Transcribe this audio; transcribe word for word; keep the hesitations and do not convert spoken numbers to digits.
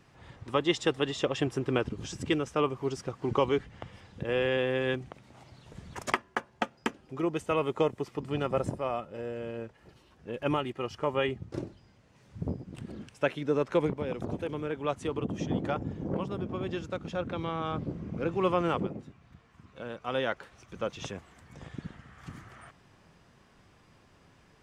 dwadzieścia do dwudziestu ośmiu centymetrów. Wszystkie na stalowych łożyskach kulkowych. Yy, gruby stalowy korpus, podwójna warstwa yy, emali proszkowej. Z takich dodatkowych bajerów. Tutaj mamy regulację obrotów silnika. Można by powiedzieć, że ta kosiarka ma regulowany napęd. Yy, ale jak? Spytacie się.